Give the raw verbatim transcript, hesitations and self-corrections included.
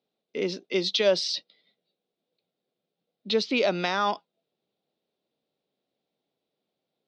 is is just just the amount